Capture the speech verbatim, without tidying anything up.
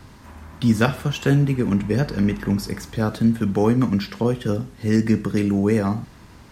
Die Sachverständige und Wertermittlungsexpertin für Bäume und Sträucher Helge Breloer